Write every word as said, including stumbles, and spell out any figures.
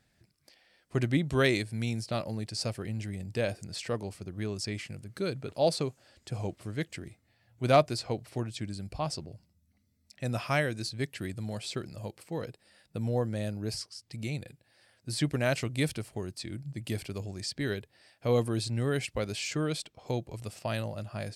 For to be brave means not only to suffer injury and death in the struggle for the realization of the good, but also to hope for victory. Without this hope, fortitude is impossible. And the higher this victory, the more certain the hope for it, the more man risks to gain it. The supernatural gift of fortitude, the gift of the Holy Spirit, however, is nourished by the surest hope of the final and highest